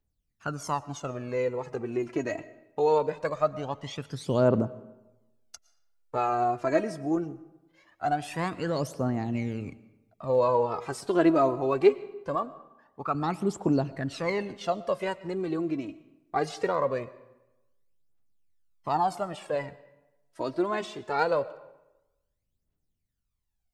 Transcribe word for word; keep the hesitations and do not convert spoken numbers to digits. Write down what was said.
لحد الساعه اتناشر بالليل، واحدة بالليل كده يعني، هو بيحتاجوا حد يغطي الشيفت الصغير ده. ف... فجالي زبون، انا مش فاهم ايه ده اصلا يعني. هو هو حسيته غريب قوي. هو جه تمام، وكان معاه الفلوس كلها، كان شايل شنطه فيها اتنين مليون جنيه وعايز يشتري عربيه. فانا اصلا مش فاهم. فقلت له ماشي تعالى وبتاع.